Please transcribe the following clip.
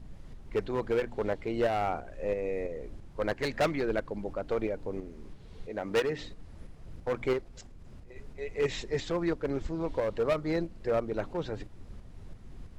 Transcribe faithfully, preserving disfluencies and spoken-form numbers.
que tuvo que ver con aquella eh, con aquel cambio de la convocatoria con, en Amberes, porque es, es obvio que en el fútbol cuando te van bien, te van bien las cosas.